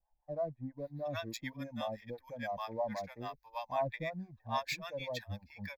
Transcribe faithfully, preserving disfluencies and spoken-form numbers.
જીવનના હેતુને માર્ગદર્શન આપવા માટે આશાની ઝાંખી